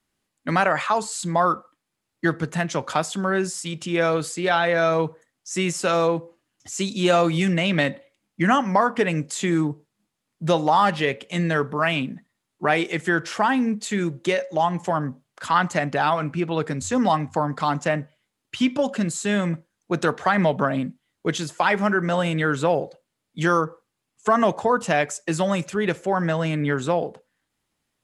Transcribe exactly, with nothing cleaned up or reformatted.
No matter how smart your potential customer is, C T O, C I O, C I S O, C E O, you name it, you're not marketing to the logic in their brain, right? If you're trying to get long form content out and people to consume long form content, people consume with their primal brain, which is five hundred million years old. Your frontal cortex is only three to four million years old.